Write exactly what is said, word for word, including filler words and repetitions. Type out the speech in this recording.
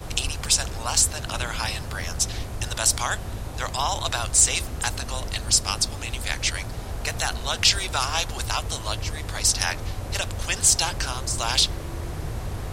eighty percent less than other high-end brands. And the best part? They're all about safe, ethical, and responsible manufacturing. Get that luxury vibe without the luxury price tag. Hit up quince dot com slash